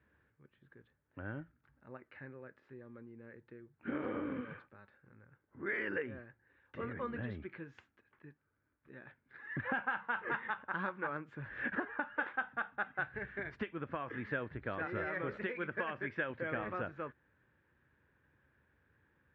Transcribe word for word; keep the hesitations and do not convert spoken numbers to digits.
which is good. Huh? I like kind of like to see how Man United do. It's bad, I know. Really? Yeah. Only, only just because, the, the, yeah. I have no answer. Stick with the Farsley Celtic answer. Yeah, yeah, or stick with the Farsley Celtic yeah, answer.